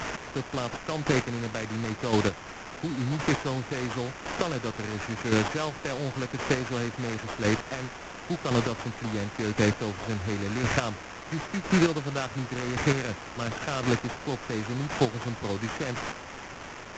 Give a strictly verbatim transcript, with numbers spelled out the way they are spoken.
Ze plaatst kanttekeningen bij die methode. Hoe uniek is zo'n vezel? Kan het dat de regisseur zelf per ongeluk het vezel heeft meegesleept? En hoe kan het dat zijn cliënt jeuk heeft over zijn hele lichaam? Justitie wilde vandaag niet reageren, maar schadelijk is klopvezel niet volgens een producent.